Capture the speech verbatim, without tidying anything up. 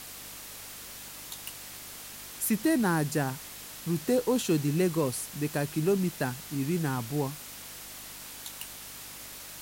Site n'Aja rute Oshodi Lagos dịka kilomita iri na abụọ.